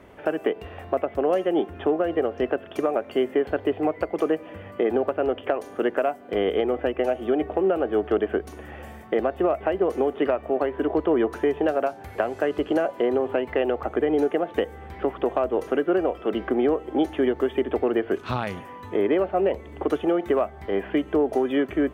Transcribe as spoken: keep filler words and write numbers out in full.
されて、またその間に町外での生活基盤が形成されてしまったことで、農家さんの帰還、それから営農再開が非常に困難な状況です。町は再度農地が荒廃することを抑制しながら、段階的な営農再開の拡大に向けまして、ソフトハードそれぞれの取り組みをに注力しているところです。はい、令和さんねん、今年においては水稲 ごじゅうきゅう